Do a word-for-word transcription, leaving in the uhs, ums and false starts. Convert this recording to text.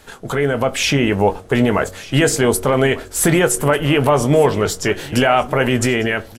Украина вообще его принимать? Есть ли у страны средства и возможности для проведения?